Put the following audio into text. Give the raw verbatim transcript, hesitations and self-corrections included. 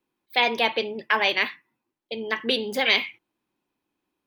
แฟนแกเป็นอะไรนะเป็นนักบินใช่ไหม